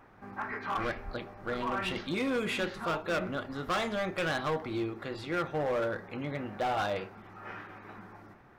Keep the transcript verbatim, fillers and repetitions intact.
Like random shit. You shut the fuck up. No, the vines aren't gonna help you because you're a whore and you're gonna die.